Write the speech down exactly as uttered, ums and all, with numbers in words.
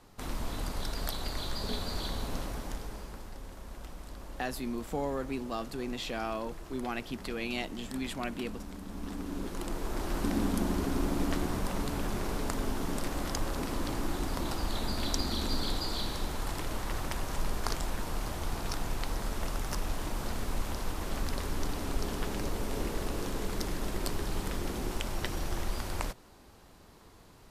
As we move forward, we love doing the show. We want to keep doing it, and just we just want to be able to.